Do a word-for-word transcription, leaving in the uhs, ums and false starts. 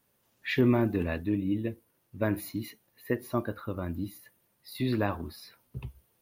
Chemin de la Delisle, vingt-six, sept cent quatre-vingt-dix Suze-la-Rousse